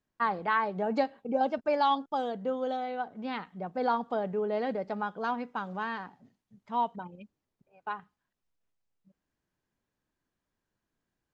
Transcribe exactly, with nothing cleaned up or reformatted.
ได้ได้เดี๋ยวจะเดี๋ยวจะไปลองเปิดดูเลยว่าเนี่ยเดี๋ยวไปลองเปิดดูเลยแล้วเดี๋ยวจะมาเล่าให้ฟังว่าชอบไหมดีป่ะ